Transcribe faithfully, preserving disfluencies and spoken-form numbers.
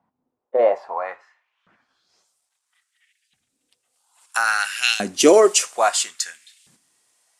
Eso es. Ajá, George Washington.